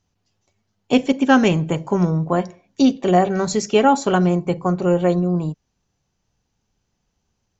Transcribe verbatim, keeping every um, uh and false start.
Effettivamente, comunque, Hitler non si schierò solamente contro il Regno Unito.